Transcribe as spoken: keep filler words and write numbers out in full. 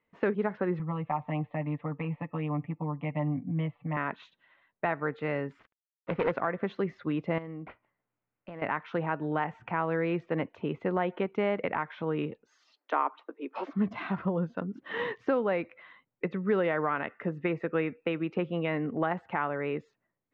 So he talks about these really fascinating studies where basically when people were given mismatched beverages, if it was artificially sweetened and it actually had less calories than it tasted like it did, it actually stopped the people's metabolisms. So like, it's really ironic because basically they'd be taking in less calories,